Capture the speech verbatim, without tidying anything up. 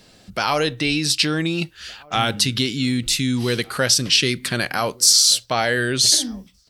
about a day's journey uh, to get you to where the crescent shape kind of outspires